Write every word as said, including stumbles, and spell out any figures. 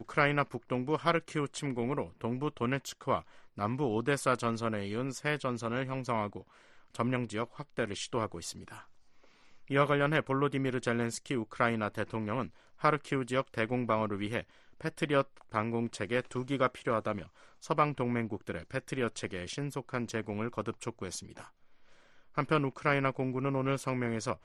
우크라이나 북동부 하르키우 침공으로 동부 도네츠크와 남부 오데사 전선에 이은 새 전선을 형성하고 점령지역 확대를 시도하고 있습니다. 이와 관련해 볼로디미르 젤렌스키 우크라이나 대통령은 하르키우 지역 대공 방어를 위해 패트리엇 방공체계 두 기가 필요하다며 서방 동맹국들의 패트리엇 체계의 신속한 제공을 거듭 촉구했습니다. 한편 우크라이나 공군은 오늘 성명에서